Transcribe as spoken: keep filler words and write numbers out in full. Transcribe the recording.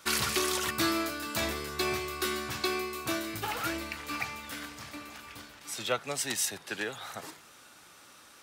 Sıcak nasıl hissettiriyor?